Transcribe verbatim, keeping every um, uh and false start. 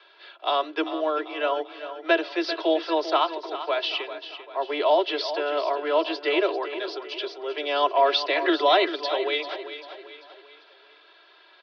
Um, the more, you know, metaphysical, philosophical question: Are we all just, uh, are we all just data organisms, just living out our standard life until waiting for